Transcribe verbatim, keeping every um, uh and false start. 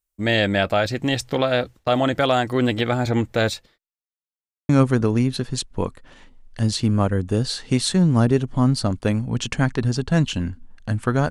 meemejä, tai sitten niistä tulee, tai moni pelaaja kuitenkin vähän semmoinen over the leaves of his book. As he muttered this, he soon lighted upon something which attracted his attention, and forgot